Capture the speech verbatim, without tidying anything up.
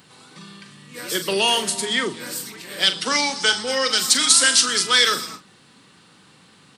It belongs to you. And prove that more than two centuries later,